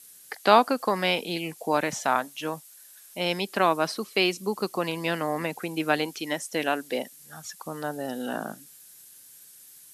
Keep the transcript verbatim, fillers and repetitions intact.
TikTok come il cuore saggio e mi trova su Facebook con il mio nome, quindi Valentina Estela Albé, a seconda del